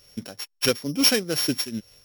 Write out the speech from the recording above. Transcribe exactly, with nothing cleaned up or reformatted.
że fundusze inwestycyjne